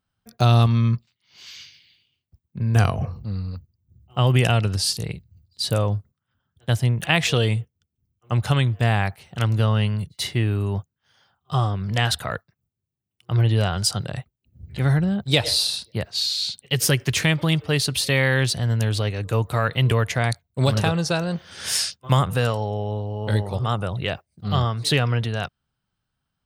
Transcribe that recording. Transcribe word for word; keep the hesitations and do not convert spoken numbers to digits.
Um, no. Mm. I'll be out of the state. So nothing. Actually, I'm coming back and I'm going to um, NASCAR. I'm going to do that on Sunday. You ever heard of that? Yes. Yes. It's like the trampoline place upstairs, and then there's like a go-kart indoor track. What town is that in? Montville. Very cool. Montville, yeah. Mm. Um. So yeah, I'm going to do that.